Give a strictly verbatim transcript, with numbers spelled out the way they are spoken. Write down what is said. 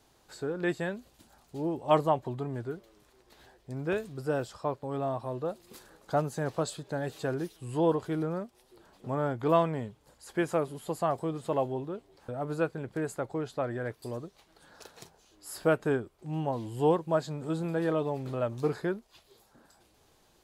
lekin u arzon pul durmaydi. Endi biz shu xalqni o'ylagan holda konditsioner pashfitdan aytganlik, zo'r xilini mana glavniy spesialist ustasini qo'ydirsalar bo'ldi. Обязательно presda qo'yishlari kerak bo'ladi. Sifati umuman zo'r, mashinaning o'zida keladigan bilan bir xil.